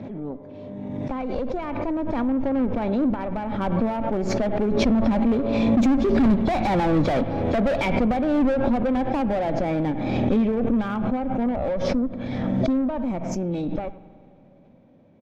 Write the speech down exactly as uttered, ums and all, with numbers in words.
রোগ। তাই একে আটকানোর তেমন কোনো উপায় নেই। বারবার হাত ধোয়া, পরিষ্কার পরিচ্ছন্ন থাকলে ঝুঁকি খানিকটা এড়ানো যায়। তবে একেবারে এই রোগ হবে না তা বলা যায় না। এই রোগ না হওয়ার কোনো ওষুধ কিংবা ভ্যাকসিন নেই। তাই